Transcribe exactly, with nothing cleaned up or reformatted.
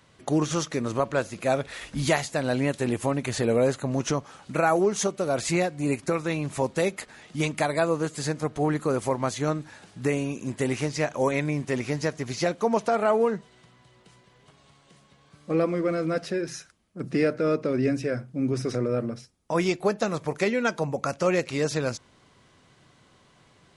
cursos que nos va a platicar y ya está en la línea telefónica y se lo agradezco mucho. Raúl Soto García, director de Infotec y encargado de este Centro Público de Formación de Inteligencia o en Inteligencia Artificial. ¿Cómo estás, Raúl? Hola, muy buenas noches. A ti y a toda tu audiencia, un gusto saludarlos. Oye, cuéntanos, porque hay una convocatoria que ya se lanzó